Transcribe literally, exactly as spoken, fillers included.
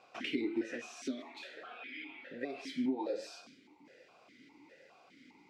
keep this as such. This was